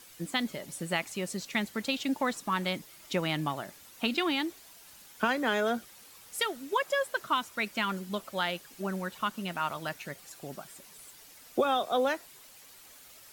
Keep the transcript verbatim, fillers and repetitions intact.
incentives, says Axios' transportation correspondent, Joanne Muller. Hey, Joanne. Hi, Nyla. So what does the cost breakdown look like when we're talking about electric school buses? Well, elect-